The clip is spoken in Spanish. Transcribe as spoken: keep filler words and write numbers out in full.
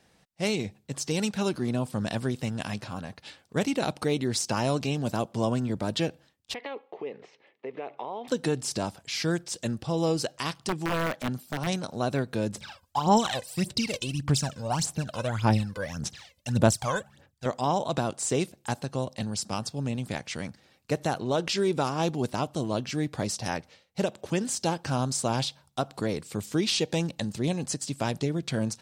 Hey, it's Danny Pellegrino from Everything Iconic. ¿Ready to upgrade your style game without blowing your budget? Check out Quince. They've got all the good stuff, shirts and polos, activewear, and fine leather goods, all at fifty to eighty percent less than other high-end brands. And the best part? They're all about safe, ethical, and responsible manufacturing. Get that luxury vibe without the luxury price tag. Hit up quince.com slash upgrade for free shipping and three sixty-five day returns